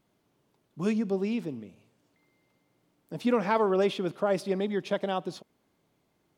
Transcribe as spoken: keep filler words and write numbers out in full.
Will you believe in me? If you don't have a relationship with Christ, again, maybe you're checking out this